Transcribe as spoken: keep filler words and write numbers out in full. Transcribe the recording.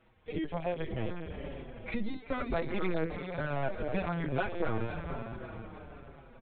Thank you for having me. Could you start by giving us uh, a bit on your background?